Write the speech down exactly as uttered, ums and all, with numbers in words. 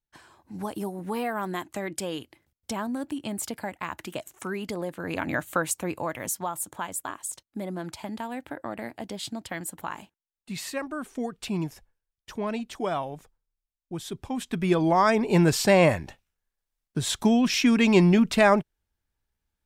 what you'll wear on that third date. Download the Instacart app to get free delivery on your first three orders while supplies last. Minimum ten dollars per order. Additional terms apply. December fourteenth, twenty twelve was supposed to be a line in the sand. The school shooting in Newtown